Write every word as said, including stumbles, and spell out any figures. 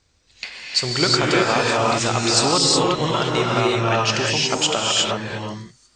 Zum Glück hat der Rat von dieser absurden und unannehmbaren Einstufung Abstand genommen.